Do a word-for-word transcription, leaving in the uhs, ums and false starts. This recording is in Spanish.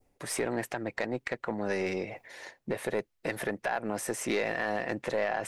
pusieron esta mecánica como de, de fre- enfrentar, no sé si eh, entre